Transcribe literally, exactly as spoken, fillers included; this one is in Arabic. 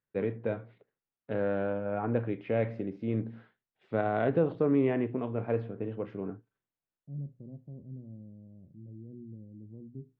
كاريتا. آه عندك ريتشاك، سيليسين. فانت تختار مين يعني يكون افضل حارس في تاريخ برشلونة؟ انا بصراحه انا ميال لفالديز.